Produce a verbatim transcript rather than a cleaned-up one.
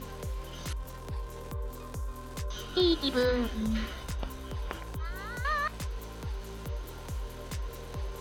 いい気分。